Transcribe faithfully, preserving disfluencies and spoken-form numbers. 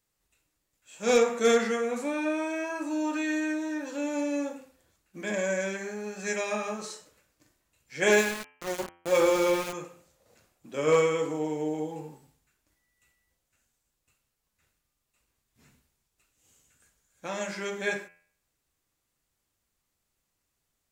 Ce que je veux vous dire, mais hélas, j'ai peur de vous. Quand je guette